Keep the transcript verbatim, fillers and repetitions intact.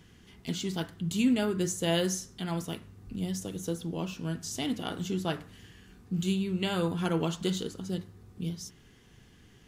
And she was like, do you know what this says? And I was like, yes, like it says wash, rinse, sanitize. And she was like, do you know how to wash dishes? I said, yes.